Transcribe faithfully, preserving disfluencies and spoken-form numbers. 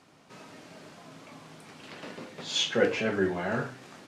Stretch everywhere.